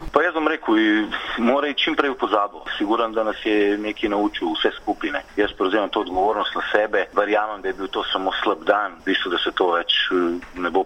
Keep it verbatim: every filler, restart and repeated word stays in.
Pa jaz bom rekel, mora iti čim prej v pozabo. Siguran, da nas je nekaj naučil vse skupine. Jaz prevzemam to odgovornost na sebe, verjamem, da je bil to samo slab dan, v bistvu, da se to več ne bo